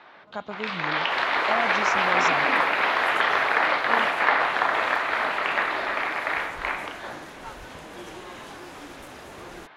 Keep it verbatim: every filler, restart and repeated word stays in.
capa vermelha. Ela disse em voz alta.